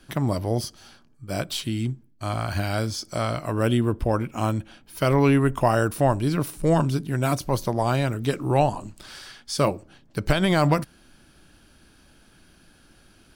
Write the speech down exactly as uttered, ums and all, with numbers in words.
income levels that she uh, has uh, already reported on federally required forms. These are forms that you're not supposed to lie on or get wrong. So depending on what